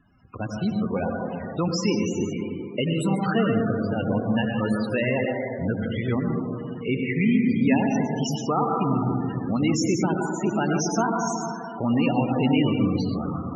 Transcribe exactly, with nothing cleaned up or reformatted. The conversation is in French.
Principe, voilà. Donc c'est, c'est, elle nous entraîne comme ça dans une atmosphère nocturne. Et puis il y a cette histoire qui nous, on est, c'est pas, c'est pas l'espace qu'on est entraîné dans une histoire.